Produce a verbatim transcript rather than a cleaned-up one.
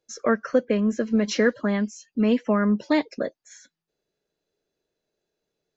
or clippings of mature plants may form plantlets.